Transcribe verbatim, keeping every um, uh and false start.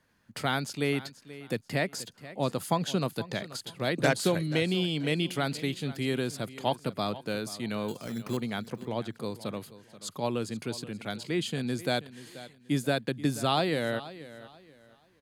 translate the text or the function of the text, right? That's and so right. many, many translation theorists have talked about this, you know, including anthropological sort of scholars interested in translation, is that is that the desire